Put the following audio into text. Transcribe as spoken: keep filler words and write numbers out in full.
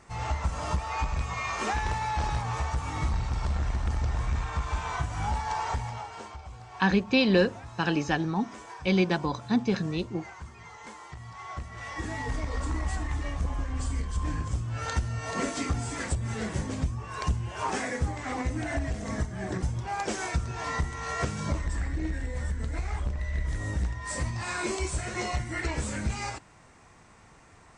Arrêtée le par les Allemands, elle est d'abord internée au